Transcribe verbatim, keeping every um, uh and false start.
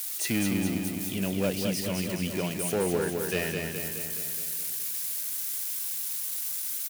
to, you know, what he's going to be going forward, then